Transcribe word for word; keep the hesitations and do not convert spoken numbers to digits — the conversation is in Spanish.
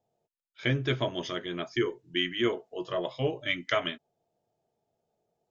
Gente famosa que nació, vivió o trabajó en Kamen.